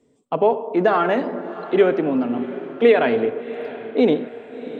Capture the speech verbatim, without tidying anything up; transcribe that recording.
അപ്പോൾ ഇതാണ് ഇരുപത്തി മൂന്നെണ്ണം. ക്ലിയർ ആയില്ലേ? ഇനി